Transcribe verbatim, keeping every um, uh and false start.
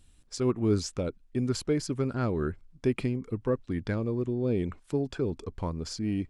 So it was that, in the space of an hour, they came abruptly down a little lane full tilt upon the sea,